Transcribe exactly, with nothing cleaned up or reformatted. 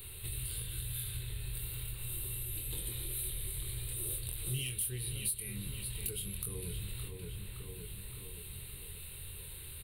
The entries in this game doesn't go, doesn't go, doesn't go, doesn't go.